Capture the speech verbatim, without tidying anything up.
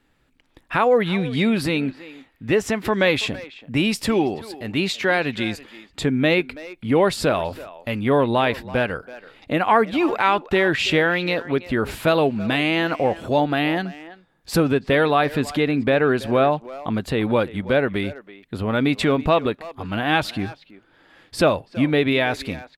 How are you using this information, these tools, and these strategies to make yourself and your life better? And are you out there sharing it with your fellow man or woman so that their life is getting better as well? I'm going to tell you what, you better be, because when I meet you in public, I'm going to ask you. So, you may be asking,